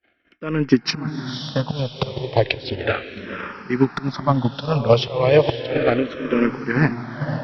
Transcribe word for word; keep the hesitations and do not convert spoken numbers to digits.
다는 짓지만 제공했다고 밝혔습니다. 미국 등 서방국들은 러시아와의 확장가는 성장을 고려해